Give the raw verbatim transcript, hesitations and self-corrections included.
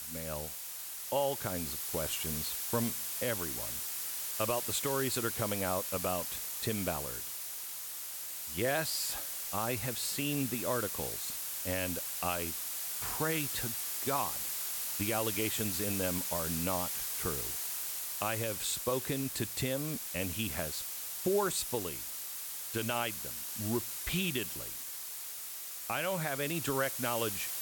mail, all kinds of questions from everyone about the stories that are coming out about Tim Ballard. Yes, I have seen the articles, and I pray to God the allegations in them are not true. I have spoken to Tim, and he has forcefully denied them repeatedly. I don't have any direct knowledge